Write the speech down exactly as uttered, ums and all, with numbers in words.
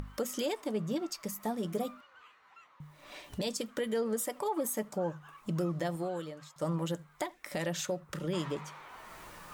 После этого девочка стала играть. Мячик прыгал высоко-высоко и был доволен, что он может так хорошо прыгать.